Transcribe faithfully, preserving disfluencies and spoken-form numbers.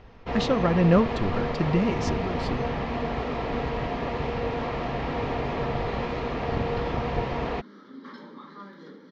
"I shall write a note to her to-day," said Lucy.